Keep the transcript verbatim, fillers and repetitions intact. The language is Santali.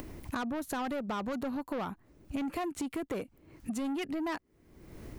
ᱟᱵᱚ ᱥᱟᱣᱨᱮ ᱵᱟᱵᱚ ᱫᱚᱦᱚ ᱠᱚᱣᱟ, ᱮᱱᱠᱷᱟᱱ ᱪᱤᱠᱟᱹᱛᱮ ᱡᱮᱜᱮᱫ ᱨᱮᱱᱟᱜ